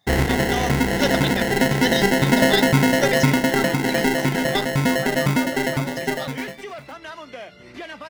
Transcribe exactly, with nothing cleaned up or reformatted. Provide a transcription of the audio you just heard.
ก็ก็จะเป็นแบบก็จะแต่ว่าก็เป็นชื่อ